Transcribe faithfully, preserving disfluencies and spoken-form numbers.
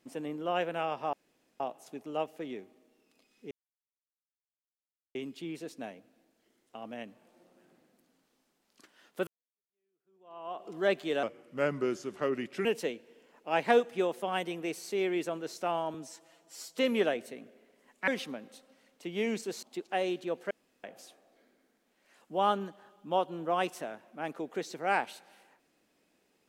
and enliven our hearts with love for you. In Jesus' name, amen. For those who are regular members of Holy Trinity, I hope you're finding this series on the Psalms stimulating, encouragement to use this to aid your prayer lives. One modern writer, a man called Christopher Ash,